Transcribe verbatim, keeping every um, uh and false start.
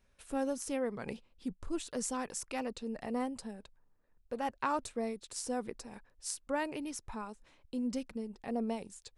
Further ceremony, he pushed aside a skeleton and entered. But that outraged servitor sprang in his path, indignant and amazed.